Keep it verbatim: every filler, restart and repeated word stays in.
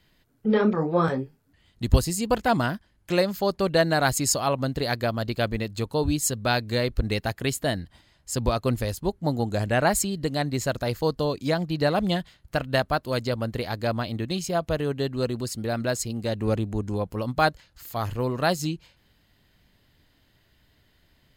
Number one. Di posisi pertama, klaim foto dan narasi soal Menteri Agama di Kabinet Jokowi sebagai pendeta Kristen. Sebuah akun Facebook mengunggah narasi dengan disertai foto yang di dalamnya terdapat wajah Menteri Agama Indonesia periode dua ribu sembilan belas hingga dua ribu dua puluh empat, Fahrul Razi,